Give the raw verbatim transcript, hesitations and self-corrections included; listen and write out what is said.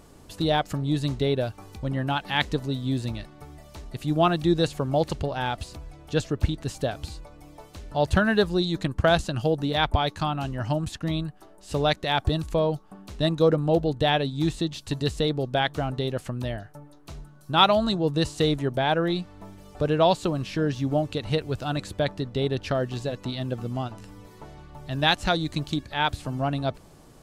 the app from using data when you're not actively using it. If you want to do this for multiple apps, just repeat the steps. Alternatively, you can press and hold the app icon on your home screen, select App Info, then go to Mobile Data Usage to disable background data from there. Not only will this save your battery, but it also ensures you won't get hit with unexpected data charges at the end of the month. And that's how you can keep apps from running up